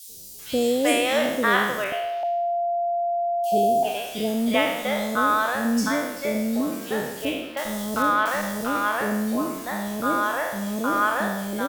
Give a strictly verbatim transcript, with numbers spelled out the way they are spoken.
apple രണ്ട് ആറ് അഞ്ച് ഒന്ന് എട്ട് ആറ് ആറ് ഒന്ന് ആറ് ആറ്